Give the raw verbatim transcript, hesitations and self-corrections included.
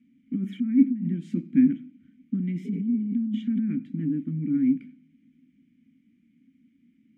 Roedd rhaid mynd i'r swper, ond nes i ddim hyd yn oed siarad, meddai fy ngwraig.